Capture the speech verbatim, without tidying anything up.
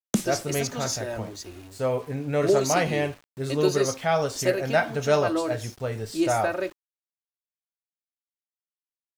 That's the main contact point. So in, notice on my hand, there's a little bit of a callus here, and that develops as you play this style.